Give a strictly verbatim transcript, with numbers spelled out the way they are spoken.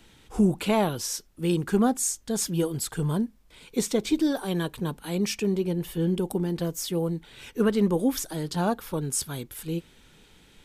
Who Cares? Wen kümmert's, dass wir uns kümmern? Ist der Titel einer knapp einstündigen Filmdokumentation über den Berufsalltag von zwei Pfleg-